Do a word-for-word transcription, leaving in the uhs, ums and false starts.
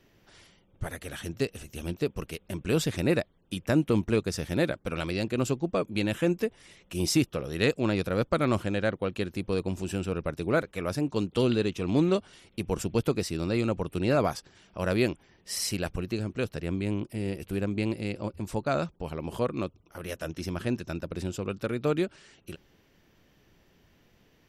para que la gente, efectivamente, porque empleo se genera, y tanto empleo que se genera, pero en la medida en que no se ocupa, viene gente que, insisto, lo diré una y otra vez para no generar cualquier tipo de confusión sobre el particular, que lo hacen con todo el derecho del mundo, y por supuesto que sí, donde hay una oportunidad vas. Ahora bien, si las políticas de empleo estarían bien, eh, estuvieran bien eh, enfocadas, pues a lo mejor no habría tantísima gente, tanta presión sobre el territorio, y